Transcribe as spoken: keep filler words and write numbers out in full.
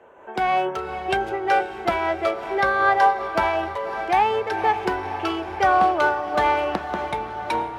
Say, internet says it's not okay. Say the cookies go away.